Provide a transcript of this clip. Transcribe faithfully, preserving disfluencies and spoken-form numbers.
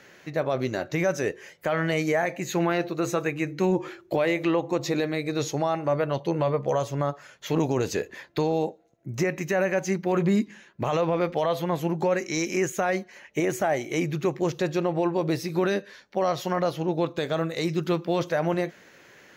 এটা পাবি না, ঠিক আছে? কারণ এই একই সময়ে তোদের সাথে কিন্তু কয়েক লক্ষ ছেলে মেয়ে কিন্তু সমানভাবে নতুনভাবে পড়াশোনা শুরু করেছে। তো যে টিচারের কাছেই পড়বি ভালোভাবে পড়াশোনা শুরু কর। এএসআই এসআই এই দুটো পোস্টের জন্য বলবো বেশি করে পড়াশোনাটা শুরু করতে, কারণ এই দুটো পোস্ট এমনই